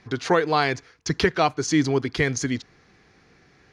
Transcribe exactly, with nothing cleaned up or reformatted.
Detroit Lions to kick off the season with the Kansas City